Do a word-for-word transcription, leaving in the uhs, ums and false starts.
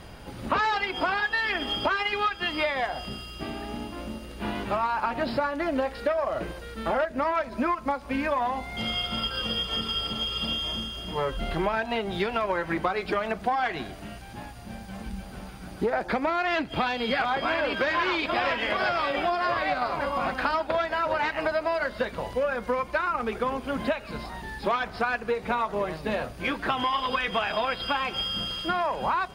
Howdy, partners! Piney Woods is here. Uh, I just signed in next door. I heard noise, knew it must be you all. Well, come on in. You know everybody. Join the party. Yeah, come on in, Piney. Yeah, Piney, baby. Get in here. Well, what are you? A cowboy now? What happened to the motorcycle? Well, it broke down on me going through Texas. So I decided to be a cowboy instead. You come all the way by horseback? No, I